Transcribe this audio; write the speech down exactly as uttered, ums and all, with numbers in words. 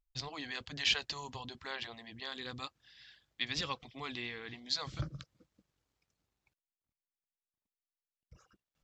des endroits où il y avait un peu des châteaux au bord de plage et on aimait bien aller là-bas. Mais vas-y, raconte-moi les, euh, les musées un peu.